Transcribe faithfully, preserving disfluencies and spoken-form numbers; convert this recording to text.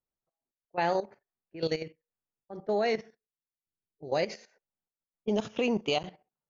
gweld gilydd, ond doedd, oes, un o'ch ffrindiau.